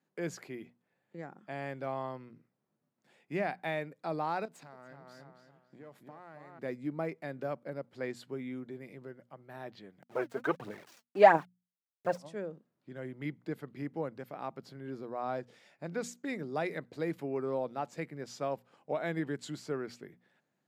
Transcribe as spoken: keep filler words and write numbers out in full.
is key. Yeah. And, um, yeah, and a lot of times you'll find that you might end up in a place where you didn't even imagine, but it's a good place. Yeah, that's true. You know, you meet different people and different opportunities arise. And just being light and playful with it all, not taking yourself or any of it too seriously.